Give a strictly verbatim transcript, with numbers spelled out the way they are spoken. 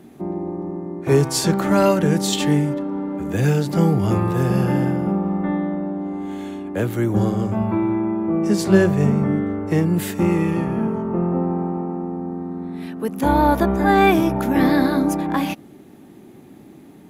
It's a crowded street, but there's no one there. Everyone is living in fear. With all the playgrounds, I